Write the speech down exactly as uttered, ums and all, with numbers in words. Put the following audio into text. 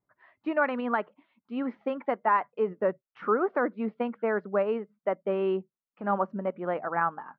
Do you know what I mean? Like, do you think that that is the truth, or do you think there's ways that they can almost manipulate around that?